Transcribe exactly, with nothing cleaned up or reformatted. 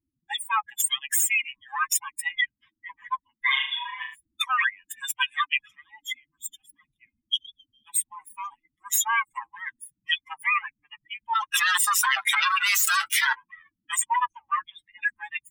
They focused on exceeding your expectations. Target has been helping high achievers just like you simplify, preserve the roots, and provide for the people, classes, and communities that care. As one of the largest integrated